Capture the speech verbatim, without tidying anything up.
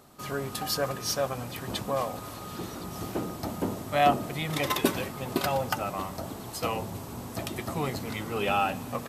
three, two seventy-seven, and three twelve. Well, but you even get the, the, the cooling's not on, so the, the cooling's going to be really odd. Okay.